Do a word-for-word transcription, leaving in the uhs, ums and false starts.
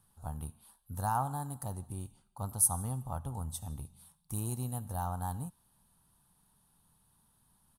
కలపండి. ద్రావణాన్ని కదిపి కొంత సమయం పాటు ఉంచండి. తేరిన ద్రావణాన్ని